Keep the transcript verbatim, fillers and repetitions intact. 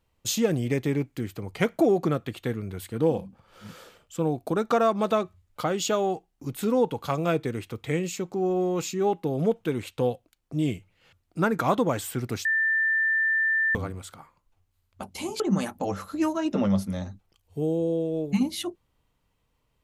視野に入れているっていう人も結構多くなってきてるんですけど、うん、そのこれからまた会社を移ろうと考えている人、転職をしようと思っている人に何かアドバイスするとしてわかりますか？転職よりもやっぱ俺副業がいいと思いますね。ほー。転職